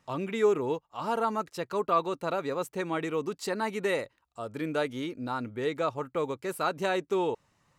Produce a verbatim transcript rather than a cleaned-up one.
ಅಂಗ್ಡಿಯೋರು ಆರಾಮಾಗ್ ಚೆಕ್ಔಟ್ ಆಗೋ ಥರ ವ್ಯವಸ್ಥೆ ಮಾಡಿರೋದು ಚೆನಾಗಿದೆ, ಅದ್ರಿಂದಾಗಿ ನಾನ್ ಬೇಗ ಹೊರ್ಟೋಗಕ್ಕೆ ಸಾಧ್ಯ ಆಯ್ತು.